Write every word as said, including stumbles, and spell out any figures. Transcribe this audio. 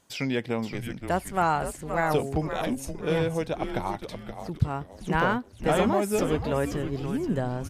Das ist schon die Erklärung gewesen. Das war's. Wow. So, Punkt eins äh, heute abgehakt. Super. Super. Na, der Sommer ist zurück, Leute. Wie lieben das?